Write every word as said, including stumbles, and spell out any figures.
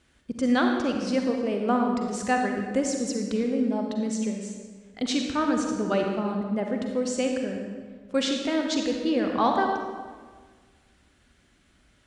It did not take Giroflée long to discover that this was her dearly loved mistress, and she promised the white fawn never to forsake her, for she found she could hear all that